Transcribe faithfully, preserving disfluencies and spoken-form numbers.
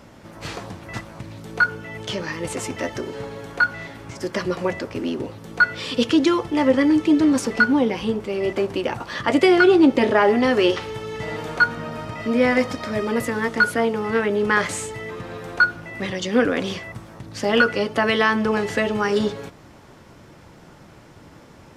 ¿Qué vas a necesitar tú? Si tú estás más muerto que vivo. Es que yo, la verdad, no entiendo el masoquismo de la gente de vete y tirado. A ti te deberían enterrar de una vez. Un día de estos tus hermanas se van a cansar y no van a venir más. Bueno, yo no lo haría. ¿Sabes lo que es estar velando a un enfermo ahí?